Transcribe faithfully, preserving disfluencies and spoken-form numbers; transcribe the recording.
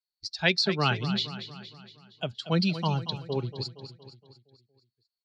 takes a range of twenty-five to forty percent.